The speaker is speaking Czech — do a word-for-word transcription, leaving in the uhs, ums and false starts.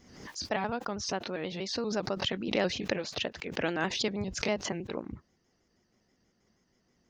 Zpráva konstatuje, že jsou zapotřebí další prostředky pro návštěvnické centrum.